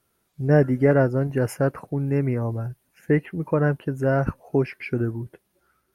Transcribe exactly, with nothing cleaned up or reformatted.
نه دیگر از آن جسد خون نمی آمد. فکر می کنم که زخم خشک شده بود.